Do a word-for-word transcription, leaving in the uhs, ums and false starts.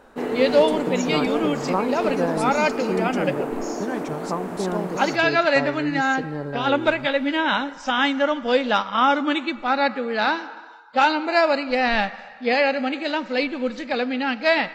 ஏதோ ஒரு பெரிய யூனிவர்சிட்டியில அவருக்கு பாராட்டு விழா நடக்குது. அதுக்காக அவர் ரெண்டு மணி காலம்பரை கிளம்பினா சாயந்தரம் போயிடலாம். ஆறு மணிக்கு பாராட்டு விழா, காலம்பரை அவர் ஏழரை மணிக்கெல்லாம் பிளைட் பிடிச்சு கிளம்பினாக்க